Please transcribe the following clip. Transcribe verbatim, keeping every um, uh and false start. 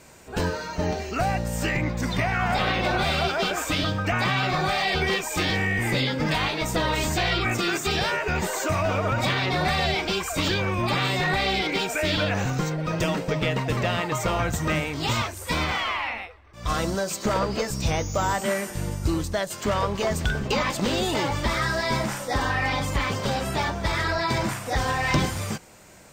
Let's sing together. Dino A B C. Dino A B C. Sing dinosaurs. Sing with the dinosaurs. Dino A B C. Dino A B C. Don't forget the dinosaurs' names. Yes, sir. I'm the strongest head butter. Who's the strongest? It's me.